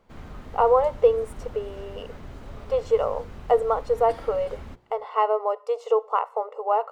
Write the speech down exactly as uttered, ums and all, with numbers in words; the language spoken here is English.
I wanted things to be digital as much as I could and have a more digital platform to work